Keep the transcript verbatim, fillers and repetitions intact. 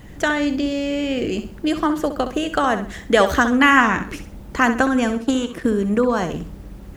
ใจดีมีความสุขกับพี่ก่อนเดี๋ยวครั้งหน้าทันต้องเลี้ยงพี่คืนด้วย